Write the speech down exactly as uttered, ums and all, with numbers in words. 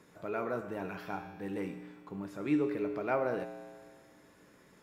palabras de alajá, de ley, como es sabido que la palabra de